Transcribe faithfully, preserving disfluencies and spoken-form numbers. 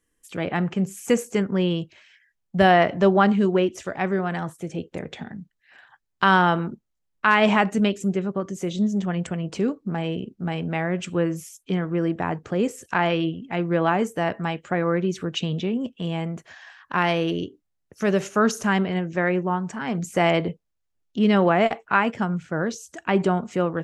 right? I'm consistently the, the one who waits for everyone else to take their turn. Um, I had to make some difficult decisions in twenty twenty-two. My, my marriage was in a really bad place. I, I realized that my priorities were changing, and I, for the first time in a very long time, said, you know what? I come first. I don't feel